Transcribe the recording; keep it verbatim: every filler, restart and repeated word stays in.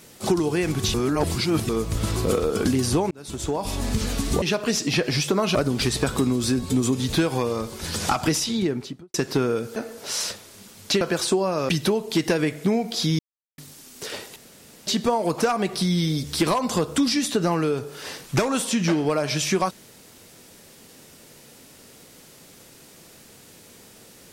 colorer un petit peu l'enjeu euh, euh, les ondes hein, ce soir. Ouais. J'apprécie, justement, j'ai, donc j'espère que nos, nos auditeurs euh, apprécient un petit peu cette. Euh, j'aperçois euh, Pito qui est avec nous, qui un petit peu en retard, mais qui qui rentre tout juste dans le dans le studio. Voilà, je suis rassuré.